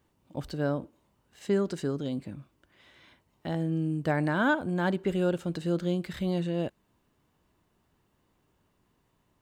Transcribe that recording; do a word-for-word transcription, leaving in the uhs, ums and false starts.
Oftewel, veel te veel drinken. En daarna, na die periode van te veel drinken, gingen ze